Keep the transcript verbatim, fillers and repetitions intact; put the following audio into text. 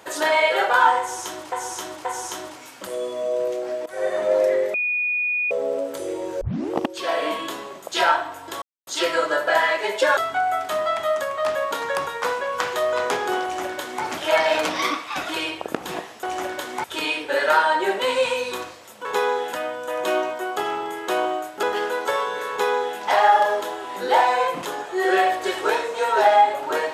It's made of ice. Change, jump, jiggle the bag and jump. Cane, keep, keep it on your knee. L, leg, lift it with your leg.